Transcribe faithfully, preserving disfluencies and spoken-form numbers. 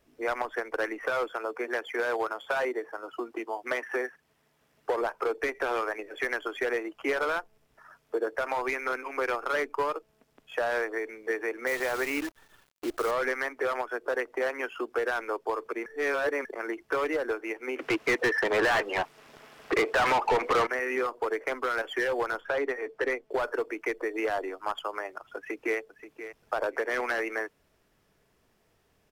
digamos, centralizados en lo que es la ciudad de Buenos Aires en los últimos meses por las protestas de organizaciones sociales de izquierda, pero estamos viendo números récord ya desde, desde el mes de abril y probablemente vamos a estar este año superando por primera vez en la historia los diez mil piquetes en el año. Estamos con promedios, por ejemplo, en la ciudad de Buenos Aires de tres, cuatro piquetes diarios, más o menos. Así que, así que para tener una dimensión